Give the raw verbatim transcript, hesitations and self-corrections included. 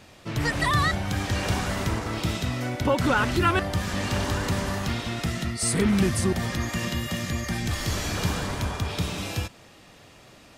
僕は諦め。殲滅を。